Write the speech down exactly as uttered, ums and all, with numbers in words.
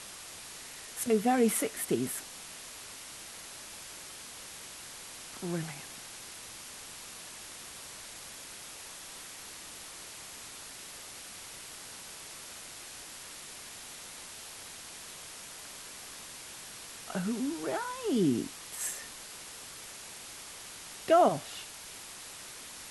So very sixties. Brilliant. Oh, right. Gosh.